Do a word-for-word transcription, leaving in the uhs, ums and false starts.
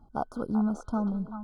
That's what you must tell me.